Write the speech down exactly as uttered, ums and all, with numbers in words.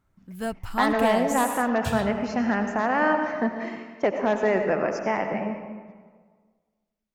بنابراین رفتم به خانه پیش همسرم که تازه ازدواج کردیم.